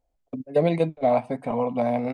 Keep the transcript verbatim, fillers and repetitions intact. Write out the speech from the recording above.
طب ده جميل جدا على فكرة برضه يعني.